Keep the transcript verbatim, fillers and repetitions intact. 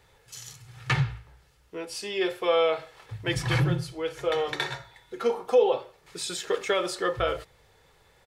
Let's see if uh, it makes a difference with um, the Coca-Cola. Let's just try the scrub pad.